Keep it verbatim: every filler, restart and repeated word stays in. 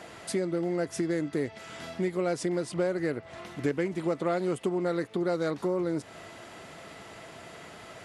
siendo en un accidente. Nicolás Himmelsberger, de veinticuatro años, tuvo una lectura de alcohol en